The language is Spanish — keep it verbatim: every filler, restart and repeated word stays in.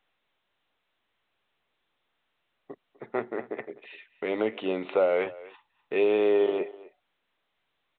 Bueno, quién sabe. Eh,